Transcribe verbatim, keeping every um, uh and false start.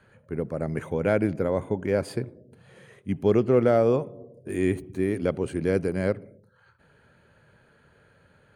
pero para mejorar el trabajo que hace. Y por otro lado, este, la posibilidad de tener